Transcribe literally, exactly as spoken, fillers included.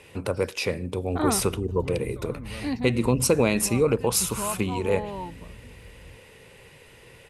cinquanta per cento con Ah, questo tour operator mhm. e di conseguenza io le posso offrire